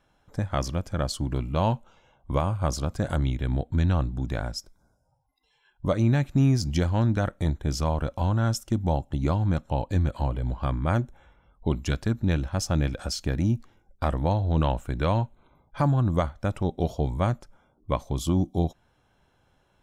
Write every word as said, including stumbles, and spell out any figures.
حضرت رسول الله و حضرت امیر مؤمنان بوده است و اینک نیز جهان در انتظار آن است که با قیام قائم آل محمد حجت ابن الحسن العسکری ارواح و نافدا همان وحدت و اخوت و خضوع و